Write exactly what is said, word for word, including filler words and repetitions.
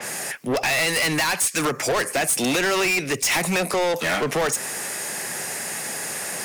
And, and that's the reports. That's literally the technical yeah. reports.